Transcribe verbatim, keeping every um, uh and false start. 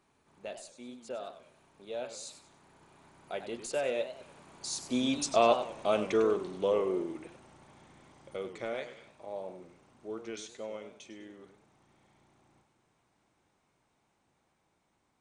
that speeds up. Yes, I did say it. Speeds up under load. Okay, um, we're just going to